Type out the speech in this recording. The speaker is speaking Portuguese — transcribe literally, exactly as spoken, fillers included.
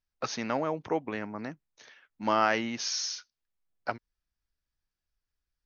assim, não é um problema, né, mas